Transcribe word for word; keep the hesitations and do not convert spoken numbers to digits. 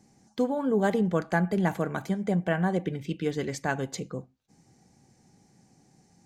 tuvo un lugar importante en la formación temprana de principios del Estado checo.